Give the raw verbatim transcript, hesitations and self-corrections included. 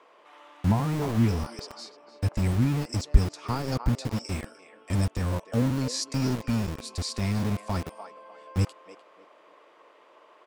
Mario realizes that the arena is built high up into the air and that there are only steel beams to stand and fight on.